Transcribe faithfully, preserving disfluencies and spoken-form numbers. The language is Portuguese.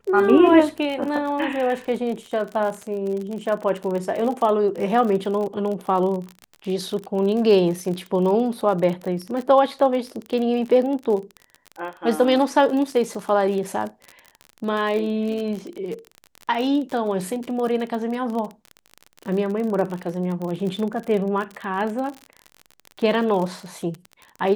Não, eu acho que não, eu acho que a gente já tá assim, a gente já pode conversar. Eu não falo, realmente, eu não, eu não falo disso com ninguém, assim, tipo, eu não sou aberta a isso. Mas então, eu acho que talvez porque ninguém me perguntou. Mas também eu Aham. não, sa- não sei se eu falaria, sabe? Mas eh, aí então, eu sempre morei na casa da minha avó. A minha mãe morava na casa da minha avó. A gente nunca teve uma casa que era nossa, assim. Aí